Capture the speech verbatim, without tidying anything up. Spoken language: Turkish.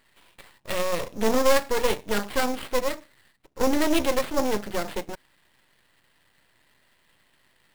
Ee, genel olarak böyle yapacağım işleri önüme ne gelirse onu yapacağım şeklinde.